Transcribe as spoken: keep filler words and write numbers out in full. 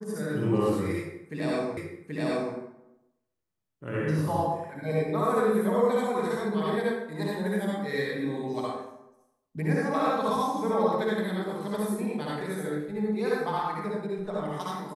في الاول في الاول بالظبط. النظر اللي في الاول ده هو اللي خدنا علينا ان احنا نفهم الموضوع. بالنسبه بقى للتخصص زي ما قلت لك احنا بناخد خمس سنين، بعد كده سنتين امتياز، بعد كده بنبدا مرحله